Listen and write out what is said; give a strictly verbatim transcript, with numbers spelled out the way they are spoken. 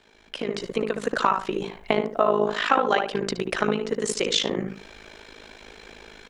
him to think of the coffee, and oh, how like him to be coming to the station.